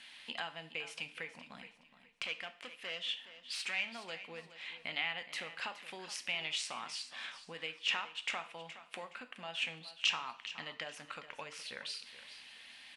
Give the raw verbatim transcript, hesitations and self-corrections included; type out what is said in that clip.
The oven basting frequently. Take up the fish, strain the liquid, and add it to a cupful of Spanish sauce with a chopped truffle, four cooked mushrooms chopped, and a dozen cooked oysters.